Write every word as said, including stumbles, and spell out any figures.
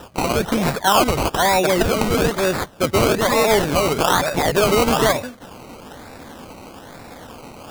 But he's honest always. The, the bird always knows. There we go.